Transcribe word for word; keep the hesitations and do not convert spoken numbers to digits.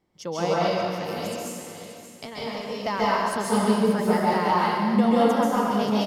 joy on their face. And I think that sometimes we forget that no one's fucking